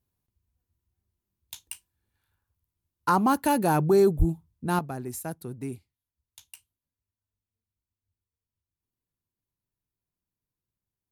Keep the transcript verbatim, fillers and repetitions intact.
Amaka ga-agba egwu n'abalị Satọde.